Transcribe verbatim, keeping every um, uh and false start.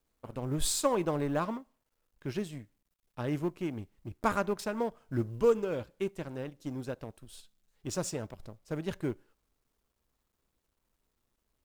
Alors, dans le sang et dans les larmes que Jésus a évoqué, mais, mais paradoxalement, le bonheur éternel qui nous attend tous. Et ça, c'est important. Ça veut dire que